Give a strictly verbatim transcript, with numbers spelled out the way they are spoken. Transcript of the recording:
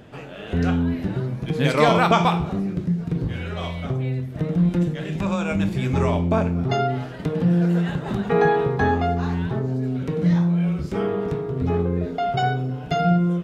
Du ska, ska rapa. rapa. Ska du rapa? Ska ni få höra när Finn rapar?